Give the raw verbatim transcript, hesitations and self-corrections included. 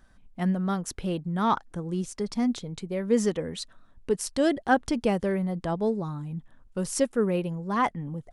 And the monks paid not the least attention to their visitors, but stood up together in a double line, vociferating Latin with